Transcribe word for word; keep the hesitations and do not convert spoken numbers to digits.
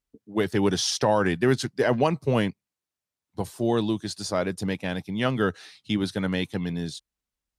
with, it would have started. There was at one point before Lucas decided to make Anakin younger, he was going to make him in his